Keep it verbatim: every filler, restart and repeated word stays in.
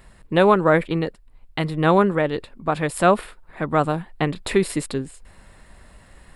No one wrote in it, and no one read it but herself, her brother, and two sisters.